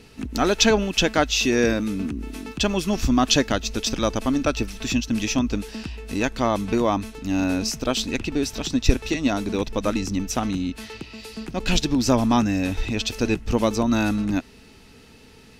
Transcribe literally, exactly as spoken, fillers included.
Ale czemu czekać, czemu znów ma czekać te cztery lata? Pamiętacie w dwa tysiące dziesiątym jaka była straszne, jakie były straszne cierpienia, gdy odpadali z Niemcami. No każdy był załamany. Jeszcze wtedy prowadzone